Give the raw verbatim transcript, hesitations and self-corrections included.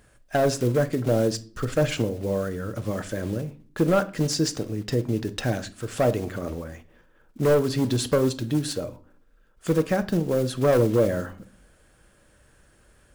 as the recognized professional warrior of our family, could not consistently take me to task for fighting Conway, nor was he disposed to do so, for the captain was well aware